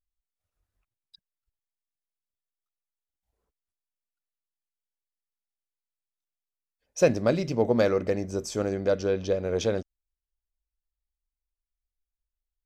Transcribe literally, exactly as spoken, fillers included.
Senti, ma lì tipo com'è l'organizzazione di un viaggio del genere? Cioè, nel